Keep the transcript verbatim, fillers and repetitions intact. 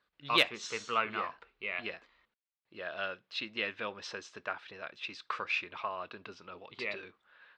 After yes. it's been blown yeah. up. Yeah. Yeah. Yeah. Uh, she, yeah. Vilma says to Daphne that she's crushing hard and doesn't know what to yeah. do.